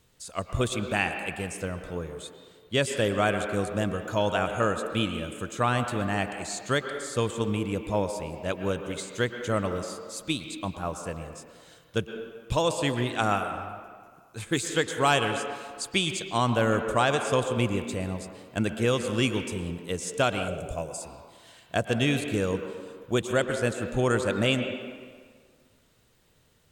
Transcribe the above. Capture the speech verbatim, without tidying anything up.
are pushing back against their employers. Yesterday, Writers Guild's member called out Hearst Media for trying to enact a strict social media policy that would restrict journalists' speech on Palestinians. The policy re, uh, restricts writers' speech on their private social media channels, and the Guild's legal team is studying the policy. At the News Guild, which represents reporters at main